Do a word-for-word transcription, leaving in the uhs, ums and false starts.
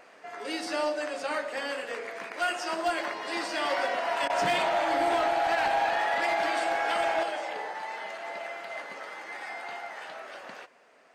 Lee Zeldin is our candidate. Let's elect Lee Zeldin and take New York back. Make history. God bless you.